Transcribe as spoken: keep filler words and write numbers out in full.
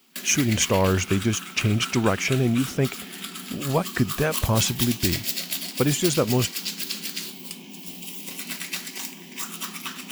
shooting stars, they just change direction, and you think, what could that possibly be? But it's just that most